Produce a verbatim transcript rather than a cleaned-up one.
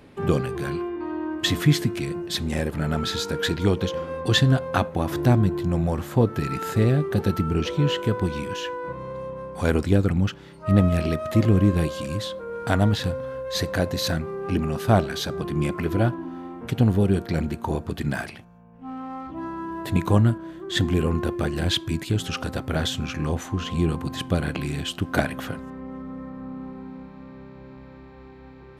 Ντόνεγκαλ ψηφίστηκε σε μια έρευνα ανάμεσα στις ταξιδιώτες ως ένα από αυτά με την ομορφότερη θέα κατά την προσγείωση και απογείωση. Ο αεροδιάδρομος είναι μια λεπτή λωρίδα γης ανάμεσα σε κάτι σαν λιμνοθάλασσα από τη μία πλευρά και τον Βόρειο Ατλαντικό από την άλλη. Την εικόνα συμπληρώνουν τα παλιά σπίτια στους καταπράσινους λόφους γύρω από τις παραλίες του Κάρικφεν.